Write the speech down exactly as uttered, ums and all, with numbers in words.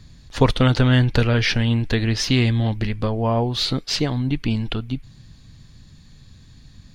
Fortunatamente lasciano integri sia i mobili Bauhaus sia un dipinto di